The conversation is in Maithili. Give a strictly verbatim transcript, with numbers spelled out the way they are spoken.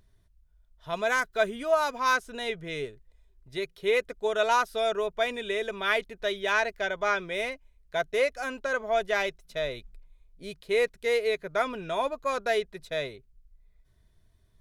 हमरा कहियो आभास नहि भेल जे खेत कोरलासँ रोपनि लेल माटि तैयार करबामे कतेक अन्तर भऽ जाइत छैक। ई खेतकेँ एकदम नव कऽ दैत छै!